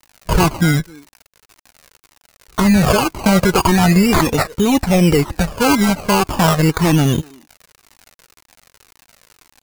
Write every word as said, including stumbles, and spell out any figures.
treffen. Eine sorgfältige Analyse ist notwendig, bevor wir fortfahren können.